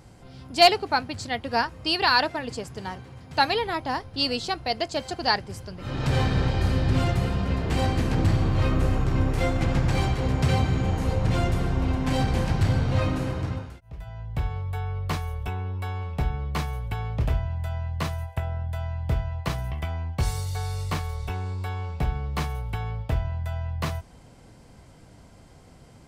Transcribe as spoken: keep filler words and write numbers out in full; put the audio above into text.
జైలుకు పంపించినట్టుగా తీవ్ర ఆరోపణలు చేస్తున్నారు. తమిళనాట ఈ విషయం పెద్ద చర్చకు దారితీస్తుంది.